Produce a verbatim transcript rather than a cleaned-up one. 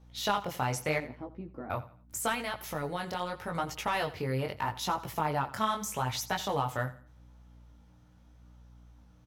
Shopify's there to help you grow. Sign up for a one dollar per month trial period at shopify.com slash special offer.